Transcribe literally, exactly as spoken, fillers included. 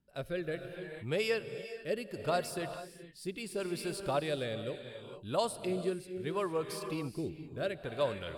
అఫెల్డెడ్ mayor Eric Garcetti city services కార్యాలయంలో Los Angeles river works టీమ్కు డైరెక్టర్గా ఉన్నారు.